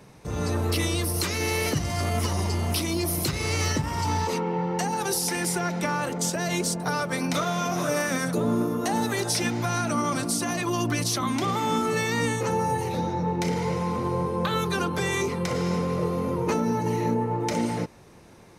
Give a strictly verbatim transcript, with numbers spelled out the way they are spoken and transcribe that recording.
Can you feel it? Can you feel it? Ever since I got a taste, I've been going. Every chip out on the table, bitch, I'm all in. I'm gonna be